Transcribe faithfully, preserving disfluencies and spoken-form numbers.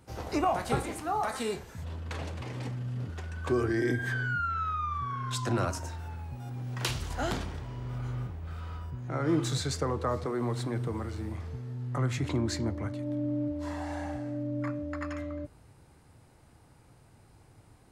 Ivo, tati, was ist los? Tati. Kolik? čtrnáct. Já vím, co se stalo tátovi, moc mě to mrzí. Ale všichni musíme platit.